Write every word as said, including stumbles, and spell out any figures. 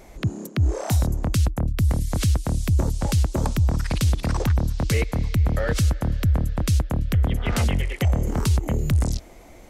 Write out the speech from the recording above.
Big Earth.